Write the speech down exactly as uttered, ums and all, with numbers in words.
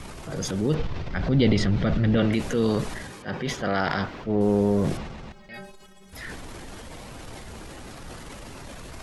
tersebut aku jadi sempat ngedown gitu. Tapi setelah aku